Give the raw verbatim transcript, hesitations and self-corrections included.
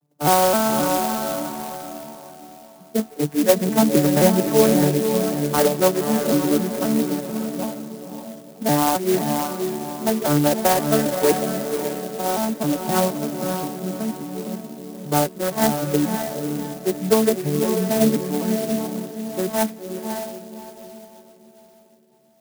If he doesn't come to the man before him, I don't know if he's going to be funny. Now he's on that bad earthquake from the tower. But there has to be, if you don't get to the man before him, there has to be.